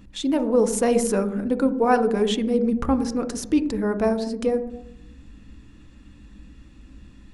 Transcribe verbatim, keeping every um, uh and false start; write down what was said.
She never will say so, and a good while ago she made me promise not to speak to her about it again.